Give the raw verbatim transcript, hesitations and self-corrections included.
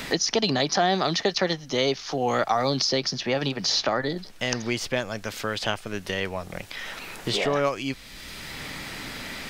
It's getting nighttime. I'm just gonna start it today for our own sake since we haven't even started. And we spent like the first half of the day wandering. Destroy yeah. all evil.